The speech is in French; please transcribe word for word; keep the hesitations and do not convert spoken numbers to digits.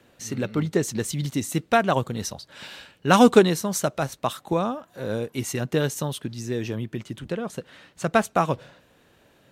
C'est de la politesse, c'est de la civilité, c'est pas de la reconnaissance. La reconnaissance, ça passe par quoi ? euh, Et c'est intéressant ce que disait Jérémy Pelletier tout à l'heure. Ça, ça passe par